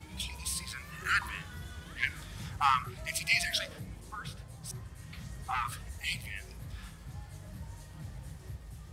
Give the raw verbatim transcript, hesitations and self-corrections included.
season Advent. Um, and today is actually the first of Advent.